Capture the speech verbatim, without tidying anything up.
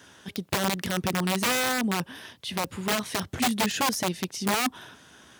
qui te permet de grimper dans les arbres, tu vas pouvoir faire plus de choses. C'est effectivement